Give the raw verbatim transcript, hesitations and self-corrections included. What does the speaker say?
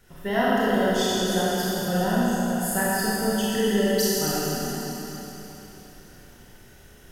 Während der deutschen Besatzung Hollands das Saxophon spielte er bis heute noch.